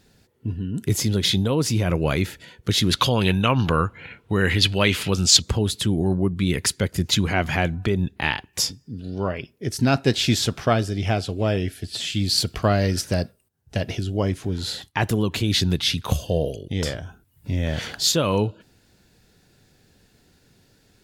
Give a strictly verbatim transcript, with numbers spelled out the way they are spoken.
Mm-hmm. It seems like she knows he had a wife, but she was calling a number where his wife wasn't supposed to or would be expected to have had been at. Right. It's not that she's surprised that he has a wife. It's she's surprised that that his wife was at the location that she called. Yeah. Yeah. So